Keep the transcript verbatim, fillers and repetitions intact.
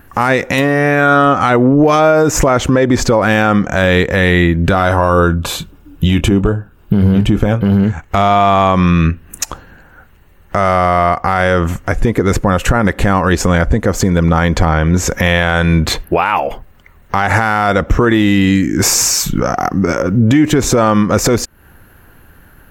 I am, I was, slash maybe still am a, a diehard YouTuber, mm-hmm. YouTube fan. Mm-hmm. Um, uh, I have, I think at this point, I was trying to count recently. I think I've seen them nine times, and wow, I had a pretty, uh, due to some association.